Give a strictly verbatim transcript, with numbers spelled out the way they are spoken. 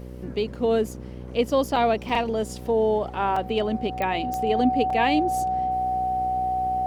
because it's also a catalyst for uh, the Olympic Games. The Olympic Games